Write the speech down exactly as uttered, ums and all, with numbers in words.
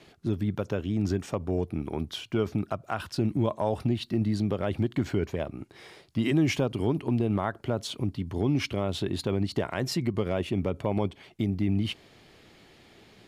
sowie Batterien sind verboten und dürfen ab achtzehn Uhr auch nicht in diesem Bereich mitgeführt werden. Die Innenstadt rund um den Marktplatz und die Brunnenstraße ist aber nicht der einzige Bereich in Bad Pyrmont, in dem nicht